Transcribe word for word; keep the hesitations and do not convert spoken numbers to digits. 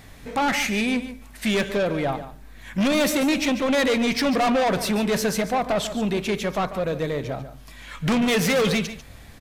pașii fiecăruia. Nu este nici întuneric, nici umbra morții unde să se poată ascunde cei ce fac fără de legea. Dumnezeu, zice